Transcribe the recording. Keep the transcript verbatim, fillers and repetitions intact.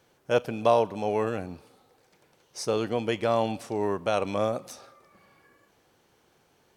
up in Baltimore, and so they're going to be gone for about a month.